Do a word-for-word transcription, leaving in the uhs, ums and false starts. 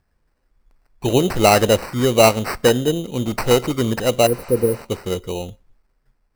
Grundlage dafür waren Spenden und die tätige Mitarbeit der Dorfbevölkerung.